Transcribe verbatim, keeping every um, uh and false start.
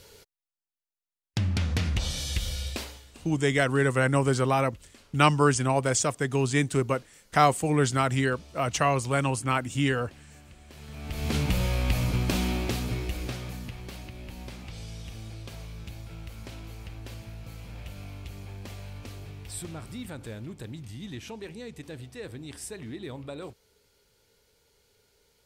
who they got rid of. And I know there's a lot of numbers and all that stuff that goes into it, but Kyle Fuller's not here. Uh, Charles Leno's not here. Ce mardi vingt et un août à midi, les Chambériens étaient invités à venir saluer les handballeurs.